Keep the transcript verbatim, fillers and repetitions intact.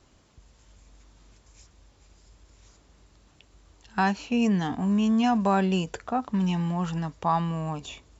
афина у меня болит как мне можно помочь